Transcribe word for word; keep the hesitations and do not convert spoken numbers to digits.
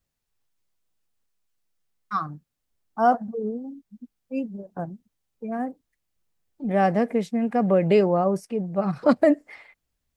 हाँ। अब एक बात, यार, राधा कृष्णन का बर्थडे हुआ उसके बाद